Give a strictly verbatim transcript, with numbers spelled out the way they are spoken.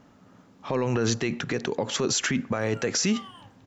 How long does it take to get to Oxford Street by taxi?